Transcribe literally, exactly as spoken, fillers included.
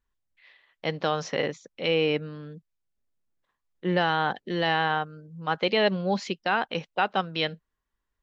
Entonces, em, la, la materia de música está también.